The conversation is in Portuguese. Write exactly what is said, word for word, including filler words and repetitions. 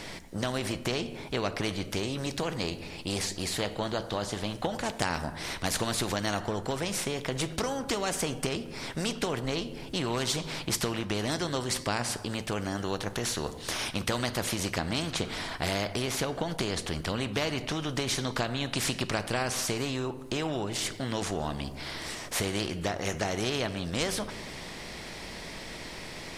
Não evitei, eu acreditei e me tornei. Isso, isso é quando a tosse vem com catarro. Mas como a Silvana ela colocou, vem seca. De pronto eu aceitei, me tornei e hoje estou liberando um novo espaço e me tornando outra pessoa. Então, metafisicamente, é, esse é o contexto. Então, libere tudo, deixe no caminho que fique para trás. Serei eu, eu hoje um novo homem. Serei, darei a mim mesmo